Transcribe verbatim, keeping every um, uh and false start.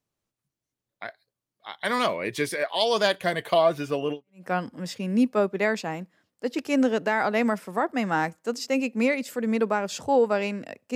I I don't know. It just all of that kind of causes a little. Kan misschien niet populair zijn, dat je kinderen daar alleen maar verward mee maakt. Dat is denk ik meer iets voor de middelbare school, waarin